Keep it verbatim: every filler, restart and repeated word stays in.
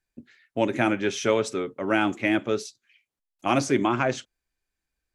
want to kind of just show us the around campus. Honestly, my high school